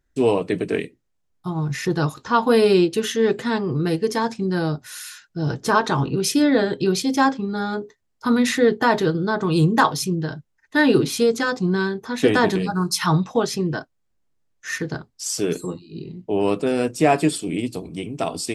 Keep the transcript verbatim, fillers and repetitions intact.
做，对不对？嗯，是的，他会就是看每个家庭的呃家长，有些人有些家庭呢，他们是带着那种引导性的，但是有些家庭呢，他是带着那对对对，种强迫性的。是的，是所以我的家就属于一种引导性。